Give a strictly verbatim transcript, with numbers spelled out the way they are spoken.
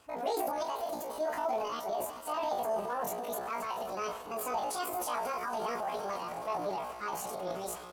The reason for me that it can feel colder than it actually is. Saturday is a little warmer, so increase of clouds high at fifty-nine, and then Sunday, the chances of showers not all day downpour or anything like that, but that'll be there, high of sixty-three degrees.